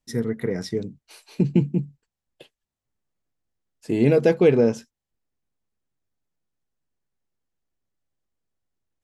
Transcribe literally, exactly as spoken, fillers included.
Dice recreación. Sí, ¿no te acuerdas?